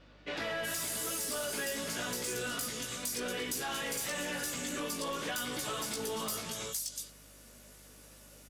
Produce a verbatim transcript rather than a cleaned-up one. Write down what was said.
Em ước mơ bên dòng đường, gửi lại em nụ môi đang vào mùa.